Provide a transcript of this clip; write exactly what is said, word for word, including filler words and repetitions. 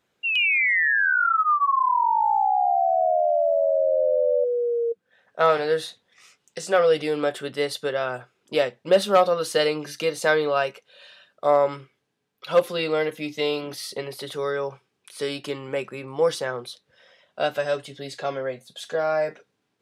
I don't know, there's, it's not really doing much with this, but, uh, yeah, mess around with all the settings, get it sounding like, um, hopefully you learn a few things in this tutorial, so you can make even more sounds. Uh, if I helped you, please comment, rate, subscribe.